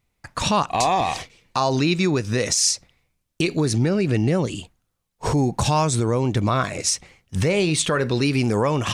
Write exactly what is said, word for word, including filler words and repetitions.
caught. Ah. I'll leave you with this. It was Milli Vanilli who caused their own demise. They started believing their own